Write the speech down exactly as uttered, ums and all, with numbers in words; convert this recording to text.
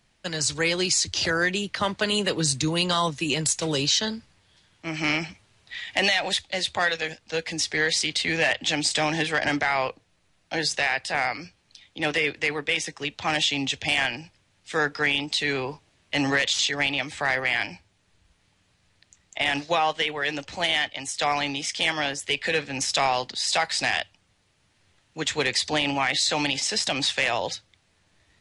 an Israeli security company that was doing all of the installation? Mm-hmm. And that was as part of the, the conspiracy, too, that Jim Stone has written about, is that, um, you know, they, they were basically punishing Japan for agreeing to enrich uranium for Iran. And while they were in the plant installing these cameras, they could have installed Stuxnet, which would explain why so many systems failed.